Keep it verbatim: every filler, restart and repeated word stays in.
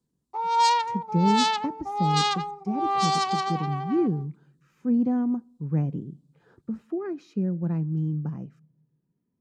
Today's episode is dedicated to getting you freedom ready. Before I share what I mean by